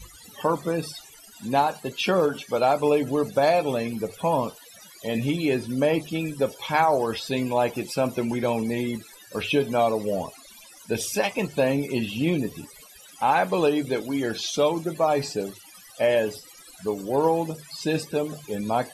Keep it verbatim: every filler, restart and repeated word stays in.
purpose, not the church, but I believe we're battling the punk, and he is making the power seem like it's something we don't need or should not have want. The second thing is unity. I believe that we are so divisive as the world system, in my